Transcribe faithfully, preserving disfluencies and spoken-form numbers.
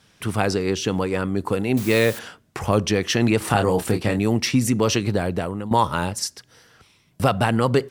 تو فضای اجتماعی هم میکنیم یه پروجکشن، یه فرافکنی اون چیزی باشه که در درون ما هست و بنا به